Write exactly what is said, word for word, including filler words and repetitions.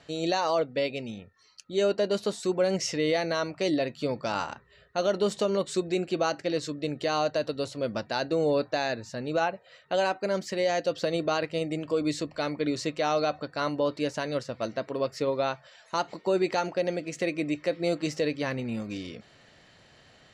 नीला और बैगनी, ये होता है दोस्तों शुभ रंग श्रेया नाम के लड़कियों का। अगर दोस्तों हम लोग शुभ दिन की बात करें, शुभ दिन क्या होता है तो दोस्तों मैं बता दूं, वो होता है शनिवार। अगर आपका नाम श्रेया है तो आप शनिवार के ही दिन कोई भी शुभ काम करिए, उससे क्या होगा, आपका काम बहुत ही आसानी और सफलतापूर्वक से होगा। आपको कोई भी काम करने में किस तरह की दिक्कत नहीं होगी, किस तरह की हानि नहीं होगी।